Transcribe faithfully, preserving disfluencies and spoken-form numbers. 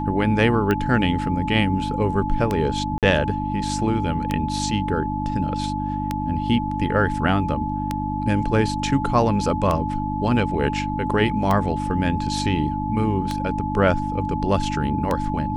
When they were returning from the games over Peleus dead, he slew them in sea-girt Tinos, and heaped the earth round them, and placed two columns above, one of which, a great marvel for men to see, moves at the breath of the blustering north wind.